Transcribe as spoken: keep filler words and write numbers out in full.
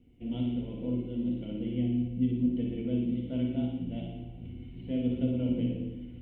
مصر والأردن والسعودية دي بتكون تدريبات مشتركة، ده بسبب الخبرة وكده.